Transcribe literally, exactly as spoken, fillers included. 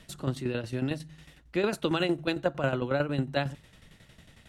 consideraciones que debes tomar en cuenta para lograr ventaja